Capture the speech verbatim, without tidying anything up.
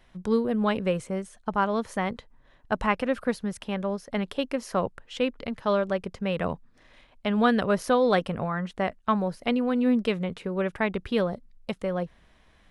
blue and white vases, a bottle of scent, a packet of Christmas candles, and a cake of soap shaped and colored like a tomato, and one that was so like an orange that almost anyone you had given it to would have tried to peel it if they liked it.